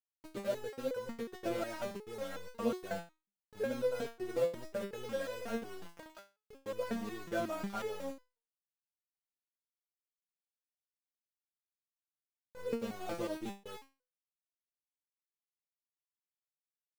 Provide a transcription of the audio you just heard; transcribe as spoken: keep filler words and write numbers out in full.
كده كده كان ممكن تسألوا أي حد فيهم يعني خلاص يعني بما إن أنا عايز دلوقتي ممكن أكلم العيال عادي كل واحد يجمع حاجة عايز أراضيك.